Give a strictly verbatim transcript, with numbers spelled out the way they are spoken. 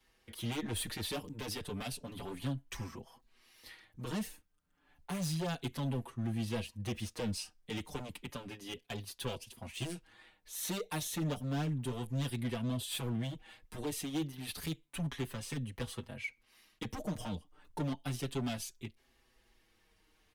qu'il est le successeur d'Asia Thomas, on y revient toujours. Bref, Asia étant donc le visage des Pistons et les chroniques étant dédiées à l'histoire de cette franchise, c'est assez normal de revenir régulièrement sur lui pour essayer d'illustrer toutes les facettes du personnage. Et pour comprendre comment Asia Thomas est